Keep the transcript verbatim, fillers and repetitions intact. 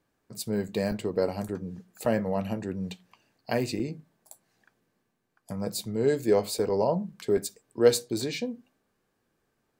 Let's move down to about one hundred, frame one hundred eighty, and let's move the offset along to its rest position.